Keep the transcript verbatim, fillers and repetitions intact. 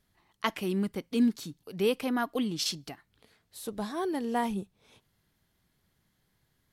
aka yi mata ɗinki da ya kai ma ƙulli shidda. Subhanallahi.